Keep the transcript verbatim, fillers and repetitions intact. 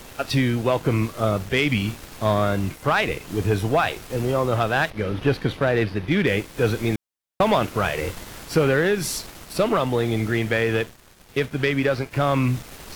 to welcome a baby on Friday with his wife, and we all know how that goes. Just because Friday's the due date doesn't mean they'll come on Friday. So there is some rumbling in Green Bay that if the baby doesn't come